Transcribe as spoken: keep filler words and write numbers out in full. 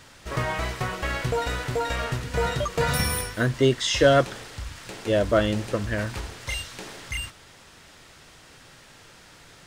Antique shop. Yeah, buying from her.